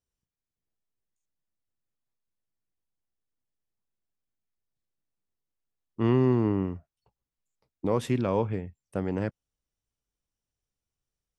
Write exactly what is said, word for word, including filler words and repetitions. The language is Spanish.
Mm, no, sí, la O G. También hace